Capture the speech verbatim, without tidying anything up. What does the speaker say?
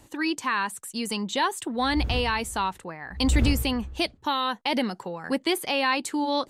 three tasks using just one A I software. Introducing HitPaw Edimacore. With this A I tool,